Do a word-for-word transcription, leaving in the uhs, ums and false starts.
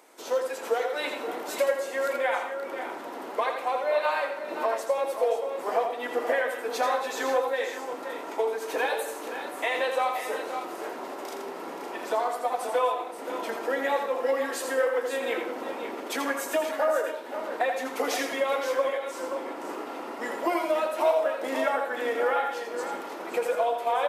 Choice this correctly starts here and now. My cadre and I are responsible for helping you prepare for the challenges you will face, both as cadets and as officers. It is our responsibility to bring out the warrior spirit within you, to instill courage, and to push you beyond your limits. We will not tolerate mediocrity in your actions, because at all times,